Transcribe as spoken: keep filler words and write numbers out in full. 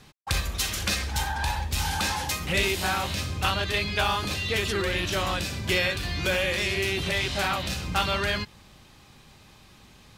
Hey pal, I'm a ding dong, get your ridge on, get laid. Hey pal, I'm a rim.